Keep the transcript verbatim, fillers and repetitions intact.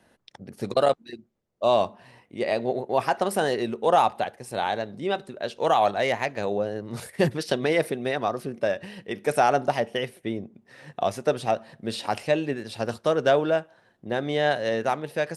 تجاره ب... اه يعني و- وحتى مثلا القرعه بتاعت كاس العالم دي ما بتبقاش قرعه ولا اي حاجه، هو مش مية في المية معروف انت الكاس العالم ده هيتلعب فين. اصل انت مش ه... مش هتخلي مش هتختار دوله ناميه آه، تعمل فيها كاس